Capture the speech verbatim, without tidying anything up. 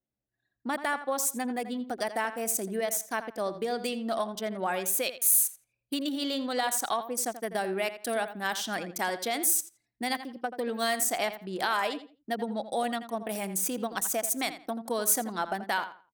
Matapos ng naging pag-atake sa U S Capitol Building noong January sixth, hinihiling mula sa Office of the Director of National Intelligence na nakikipagtulungan sa F B I na bumuo ng komprehensibong assessment tungkol sa mga banta.